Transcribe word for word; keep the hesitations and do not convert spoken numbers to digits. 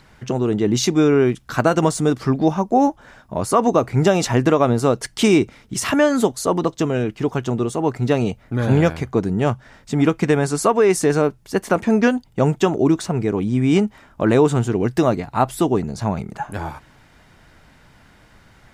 정도로 이제 리시브를 가다듬었음에도 불구하고 어, 서브가 굉장히 잘 들어가면서 특히 이 삼 연속 서브 득점을 기록할 정도로 서브가 굉장히 네. 강력했거든요. 지금 이렇게 되면서 서브 에이스에서 세트당 평균 영 점 오육삼 개로 이 위인 레오 선수를 월등하게 앞서고 있는 상황입니다. 야.